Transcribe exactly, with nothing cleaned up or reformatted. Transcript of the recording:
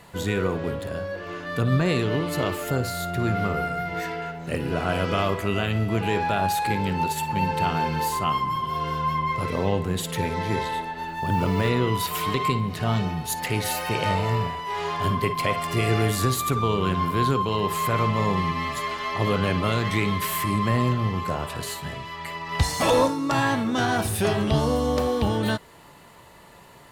Zero winter, the males are first to emerge. They lie about languidly basking in the springtime sun. But all this changes when the males' flicking tongues taste the air and detect the irresistible, invisible pheromones of an emerging female garter snake. Oh my, my pheromone.